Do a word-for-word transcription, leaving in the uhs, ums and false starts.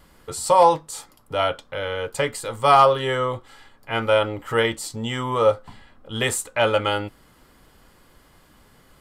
salt that uh, takes a value and then creates new uh, list element.